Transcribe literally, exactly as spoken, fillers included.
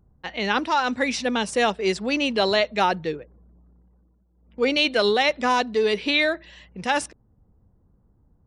and I'm talking, I'm preaching to myself, is we need to let God do it. We need to let God do it here in Tuscaloosa.